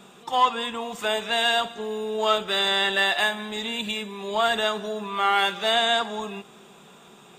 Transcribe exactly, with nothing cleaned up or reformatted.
قبل فذاقوا وبال أمرهم ولهم عذاب